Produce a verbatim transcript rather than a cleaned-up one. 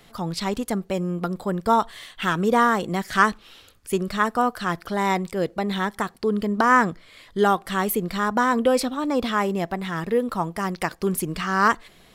ของใช้ที่จำเป็นบางคนก็หาไม่ได้นะคะสินค้าก็ขาดแคลนเกิดปัญหากักตุนกันบ้างหลอกขายสินค้าบ้างโดยเฉพาะในไทยเนี่ยปัญหาเรื่องของการกักตุนสินค้า